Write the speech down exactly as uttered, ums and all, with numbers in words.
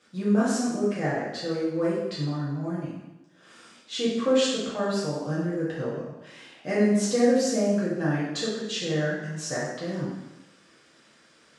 You mustn't look at it till you wake tomorrow morning." She pushed the parcel under the pillow, and instead of saying good night, took a chair and sat down.